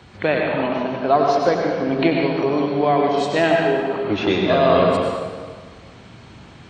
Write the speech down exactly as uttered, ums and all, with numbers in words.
Respect, you know what I'm saying? Because I respect you from the get-go for who you are, what you stand for. Appreciate that, uh,